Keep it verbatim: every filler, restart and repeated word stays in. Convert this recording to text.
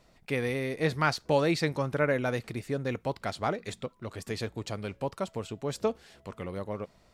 que de, es más, podéis encontrar en la descripción del podcast, ¿vale? Esto, lo que estáis escuchando el podcast, por supuesto, porque lo voy a